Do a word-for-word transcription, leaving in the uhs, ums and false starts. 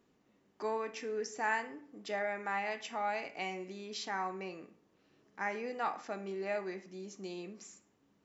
Goh Choo San Jeremiah Choy and Lee Shao Meng are you not familiar with these names